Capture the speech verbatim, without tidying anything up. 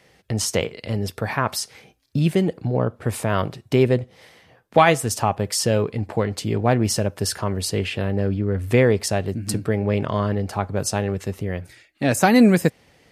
and state, and is perhaps even more profound. David, why is this topic so important to you? Why did we set up this conversation? I know you were very excited mm-hmm. to bring Wayne on and talk about sign in with Ethereum. Yeah, sign in with Ethereum.